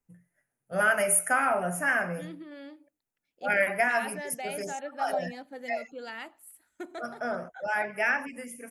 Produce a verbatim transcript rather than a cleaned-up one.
lá na escola, sabe? Uhum. Ir pra Largar a vida casa de dez horas da professora. manhã fazer meu pilates. Ah, ah, largar a vida de